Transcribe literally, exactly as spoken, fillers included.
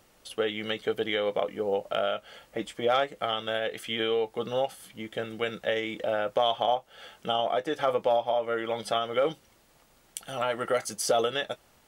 where you make a video about your uh, H P I, and uh, if you're good enough you can win a uh, Baja. Now I did have a Baja a very long time ago and I regretted selling it.